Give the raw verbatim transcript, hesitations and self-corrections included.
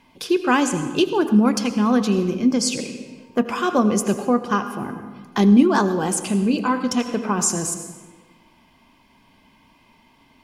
keep rising, even with more technology in the industry. The problem is the core platform. A new L O S can re-architect the process